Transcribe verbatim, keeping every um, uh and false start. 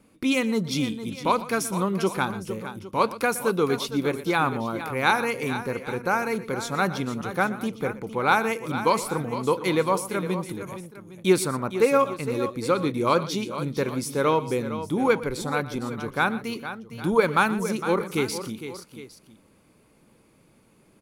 P N G, il podcast non giocante, il podcast dove ci divertiamo a creare e interpretare i personaggi non giocanti per popolare il vostro mondo e le vostre avventure. Io sono Matteo e nell'episodio di oggi intervisterò ben due personaggi non giocanti, due manzi orcheschi.